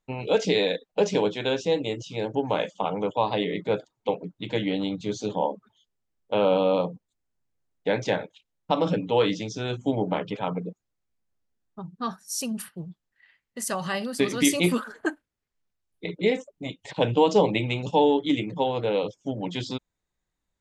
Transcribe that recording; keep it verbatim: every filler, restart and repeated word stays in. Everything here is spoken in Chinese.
嗯，而且而且，我觉得现在年轻人不买房的话，还有一个懂一个原因就是哦，呃，讲讲，他们很多已经是父母买给他们的。哦哦，幸福，这小孩为什么对，比因这么幸福？因因为你很多这种零零后、一零后的父母，就是。